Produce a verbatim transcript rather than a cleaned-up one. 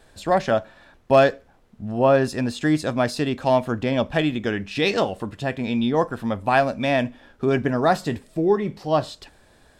Russia, but was in the streets of my city calling for Daniel Petty to go to jail for protecting a New Yorker from a violent man who had been arrested forty plus times.